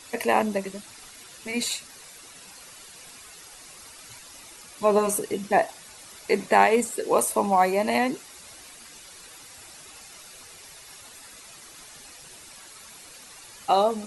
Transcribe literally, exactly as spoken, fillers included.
شكل عندك ده. ماشي. خلاص انت انت عايز وصفة معينة يعني؟ اه.